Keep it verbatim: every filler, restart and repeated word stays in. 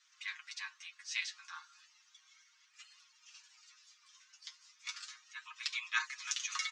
biar lebih cantik. Sih sebentar. Yang lebih indah gitu loh cuy.